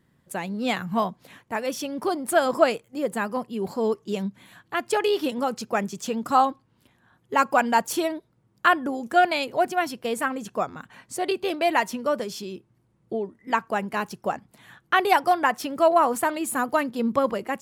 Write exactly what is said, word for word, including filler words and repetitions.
知影吼，大家先困做伙，你就知影讲有好用。啊，祝你幸福一罐一千块，六罐六千。啊，如果呢，我即摆是加送你一罐嘛，所以你顶买六千块，就是有六罐加一罐。啊，你若讲六千块，我有送你三罐金宝贝甲